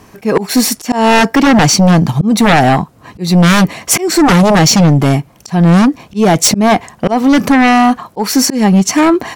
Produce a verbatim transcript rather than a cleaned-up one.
이렇게 옥수수차 끓여 마시면 너무 좋아요. 요즘엔 생수 많이 마시는데 저는 이 아침에 러브레터와 옥수수 향이 참